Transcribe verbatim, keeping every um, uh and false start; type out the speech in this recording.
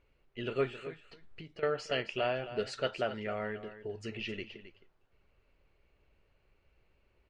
Il recrute Peter Sinclair de Scotland Yard pour diriger l'équipe.